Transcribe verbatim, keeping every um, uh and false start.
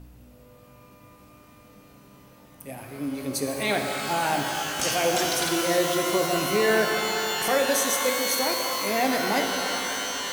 Yeah, you can, you can see that. Anyway, um, if I went to the edge equivalent here, part of this is thicker stuff, and it might